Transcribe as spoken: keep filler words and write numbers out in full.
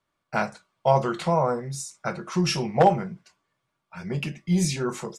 At other times, at a crucial moment, I make it easier for